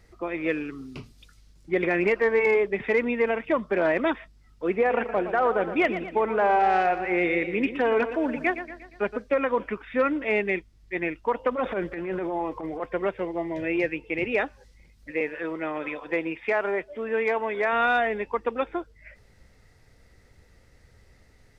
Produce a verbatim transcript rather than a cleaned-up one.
y el, y el gabinete de, de Seremi de la región, pero además hoy día respaldado también por la eh, ministra de Obras Públicas respecto a la construcción en el en el corto plazo, entendiendo como, como corto plazo como medidas de ingeniería, de, de, uno, digamos, de iniciar el estudio, digamos, ya en el corto plazo,